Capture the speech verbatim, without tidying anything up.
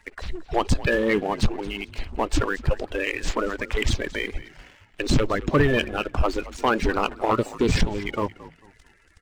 once a day, once a week, once every couple days, whatever the case may be. And so by putting it in a deposit fund, you're not artificially